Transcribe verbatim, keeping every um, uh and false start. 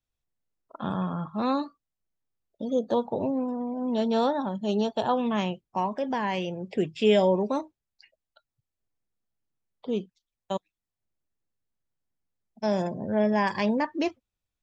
Ờ hả. Thế thì tôi cũng nhớ nhớ rồi, hình như cái ông này có cái bài Thủy Triều đúng không? Thủy Triều. Ờ, rồi là ánh mắt biết.